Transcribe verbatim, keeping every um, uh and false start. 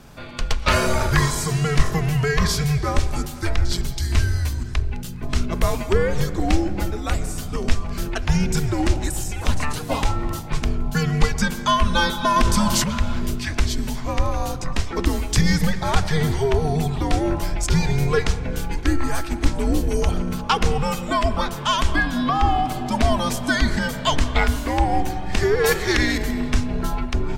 I need some information about the things you do, about where you go when the lights are low. I need to know it's not to fall. Been waiting all night long to try and catch your heart. Oh, don't tease me, I can't hold no. It's getting late, and baby, I can't wait no more. I wanna know where I belong. Don't wanna stay here, oh, I know, yeah, yeah.